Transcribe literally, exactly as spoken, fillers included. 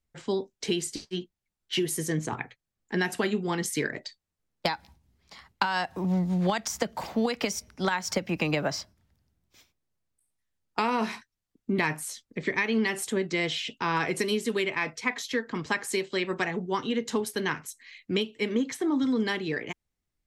full, tasty juices inside. And that's why you want to sear it. Yeah. Uh, what's the quickest last tip you can give us? Ah, uh, nuts. If you're adding nuts to a dish, uh, it's an easy way to add texture, complexity of flavor, but I want you to toast the nuts. Make it makes them a little nuttier. It